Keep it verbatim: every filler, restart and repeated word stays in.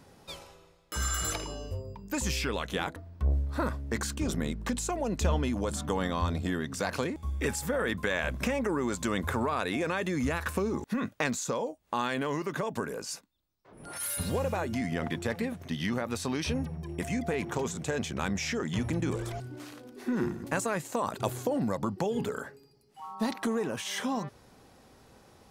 This is Sherlock Yak. Huh, excuse me, could someone tell me what's going on here exactly? It's very bad. Kangaroo is doing karate and I do yak fu. Hmm, and so, I know who the culprit is. What about you, young detective? Do you have the solution? If you paid close attention, I'm sure you can do it. Hmm, as I thought, a foam rubber boulder. That gorilla sure